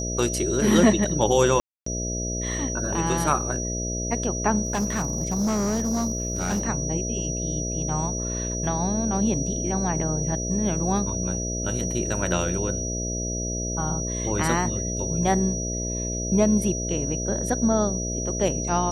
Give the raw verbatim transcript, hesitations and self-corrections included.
Tôi chỉ ướt ướt tí chút mồ hôi thôi. À, thì tôi À, sợ ấy. các kiểu căng căng thẳng ở trong mơ ấy, đúng không? Căng Đấy, thẳng đấy thì thì thì nó nó nó hiển thị ra ngoài đời thật nữa, đúng không? rồi, nó hiển thị ra ngoài đời luôn. Ờ, Ôi, giấc à, mơ của tôi. nhân nhân dịp kể về cỡ giấc mơ thì tôi kể cho